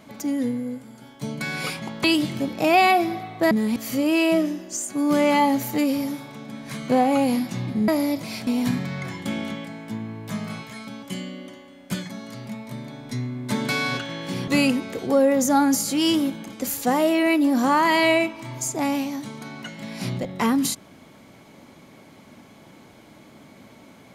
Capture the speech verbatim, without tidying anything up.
do. Breathing in, but it feels the way I feel. But but yeah. Read the words on the street, the fire in your heart is sad, but I'm